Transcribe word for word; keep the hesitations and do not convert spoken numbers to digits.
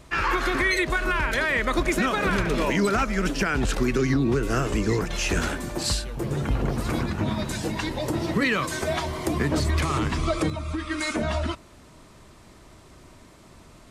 Con chi devi parlare? Eh, ma con chi stai no, parlando? No, no, you will have your chance, Guido. You will have your chance. Guido, it's time.